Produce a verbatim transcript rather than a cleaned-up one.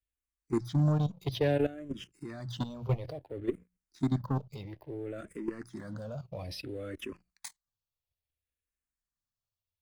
Ekimuli ekya langi eya kyenvu ne kakobe kiriko ebikoola ebya kiragala wansi waakyo.